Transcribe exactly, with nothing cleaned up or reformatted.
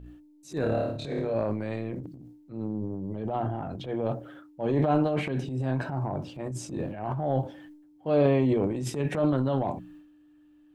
写的这个没，嗯，没办法，这个我一般都是提前看好天气，然后会有一些专门的网